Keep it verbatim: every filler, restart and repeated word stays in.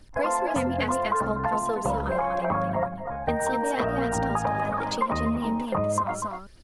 Grace Remy asked spoke for Sylvia on Monday morning, and Sylvia had told her that she had been named the song.